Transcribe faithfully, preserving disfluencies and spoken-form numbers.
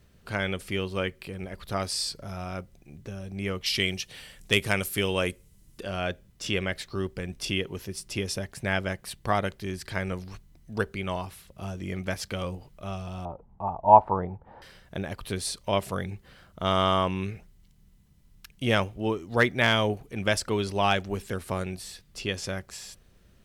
kind of feels like, and Equitas, uh, the Neo Exchange, they kind of feel like uh, T M X Group and T with its T S X NavX product is kind of ripping off uh, the Invesco uh, uh, offering and Equitas offering. Um, you know, well, right now Invesco is live with their funds. T S X